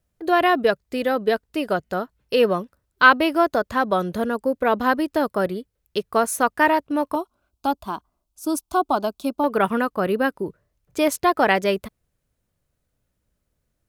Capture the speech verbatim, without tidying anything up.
ଦ୍ୱାରା ବ୍ୟକ୍ତିର ବ୍ୟକ୍ତିଗତ ଏବଂ ଆବେଗ ତଥା ବନ୍ଧନକୁ ପ୍ରଭାବିତ କରି ଏକ ସକାରାତ୍ମକ ତଥା ସୁସ୍ଥ ପଦକ୍ଷେପ ଗ୍ରହଣ କରିବାକୁ ଚେଷ୍ଟା କରାଯାଇଥାଏ ।